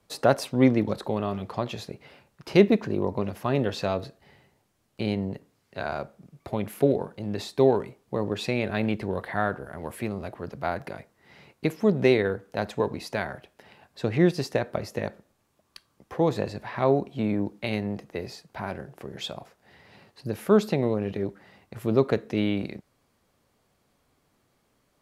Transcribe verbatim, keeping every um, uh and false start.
So that's really what's going on unconsciously. Typically, we're going to find ourselves in uh, point four in the story where we're saying, I need to work harder, and we're feeling like we're the bad guy. If we're there, that's where we start. So here's the step-by-step process of how you end this pattern for yourself. So the first thing we're going to do, if we look at the